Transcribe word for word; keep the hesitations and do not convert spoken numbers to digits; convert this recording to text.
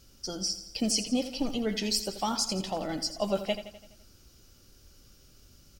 can significantly reduce the fasting tolerance of affected